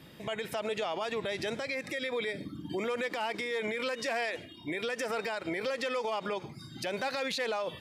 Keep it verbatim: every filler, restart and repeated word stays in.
पाटिल साहब ने जो आवाज़ उठाई जनता के हित के लिए बोलिए। उन लोगों ने कहा कि निर्लज्ज है, निर्लज्ज सरकार, निर्लज्ज लोग हो आप लोग, जनता का विषय लाओ।